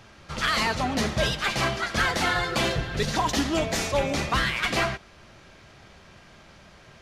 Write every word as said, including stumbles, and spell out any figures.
Eyes on you, baby. I got my eyes on you. Because you look so fine.